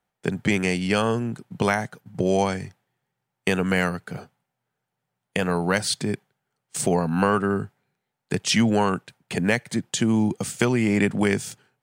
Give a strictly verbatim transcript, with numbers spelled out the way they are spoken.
than being a young black boy in America and arrested for a murder that you weren't connected to, affiliated with,